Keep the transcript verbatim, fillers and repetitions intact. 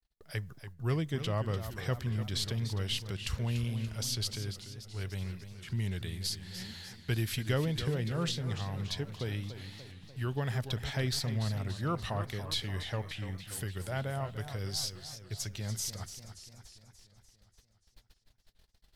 a really good job of helping you distinguish between assisted living communities. But if you go into a nursing home, typically you're going to have to pay someone out of your pocket to help you figure that out because it's against